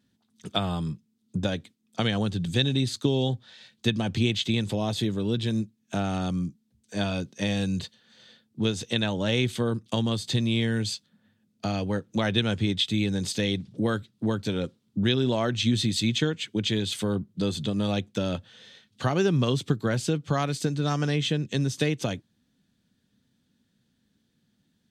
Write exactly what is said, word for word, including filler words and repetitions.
Um, like, I mean, I went to divinity school, did my P H D in philosophy of religion, um, uh, and was in L A for almost ten years, uh, where, where I did my P H D and then stayed, work, worked at a really large U C C church, which is, for those who don't know, like the, probably the most progressive Protestant denomination in the States. Like,